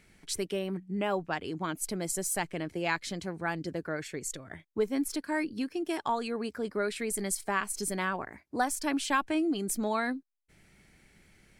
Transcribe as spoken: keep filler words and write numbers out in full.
the game, nobody wants to miss a second of the action to run to the grocery store. With Instacart, you can get all your weekly groceries in as fast as an hour. Less time shopping means more